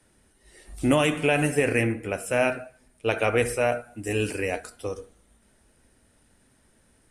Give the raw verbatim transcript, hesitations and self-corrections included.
No hay planes de reemplazar la cabeza del reactor.